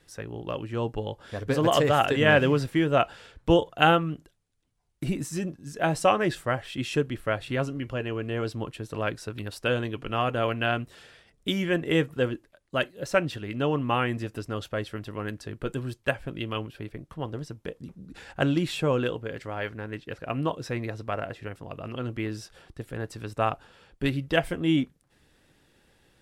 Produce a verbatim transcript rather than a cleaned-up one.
say, well, that was your ball. There's a, a lot of, tiff, of that. Yeah, we? there was a few of that. But um, he's in, uh, Sane's fresh. He should be fresh. He hasn't been playing anywhere near as much as the likes of you know Sterling or Bernardo. And um, even if there, like essentially, no one minds if there's no space for him to run into. But there was definitely moments where you think, come on, there is a bit. At least show a little bit of drive and energy. I'm not saying he has a bad attitude or anything like that. I'm not going to be as definitive as that. But he definitely.